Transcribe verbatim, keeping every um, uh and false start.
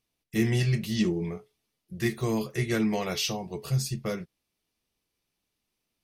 Émile Guillaume décore également la chambre principale.